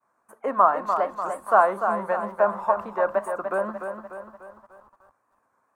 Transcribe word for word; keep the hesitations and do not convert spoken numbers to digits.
Immer ein schlechtes Zeichen, wenn ich beim Hockey der Beste bin.